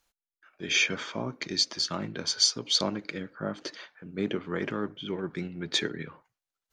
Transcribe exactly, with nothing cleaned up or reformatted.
The Shafaq is designed as a subsonic aircraft and made of radar-absorbing material.